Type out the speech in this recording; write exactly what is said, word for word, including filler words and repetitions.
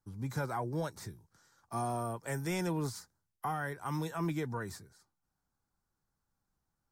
It was because I want to. Uh, and then it was, all right, I'm, I'm going to get braces.